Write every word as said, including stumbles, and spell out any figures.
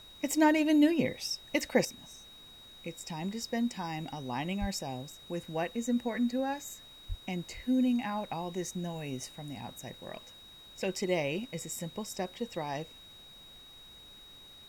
It's not even New Year's. It's Christmas. It's time to spend time aligning ourselves with what is important to us and tuning out all this noise from the outside world. So today is a simple step to thrive.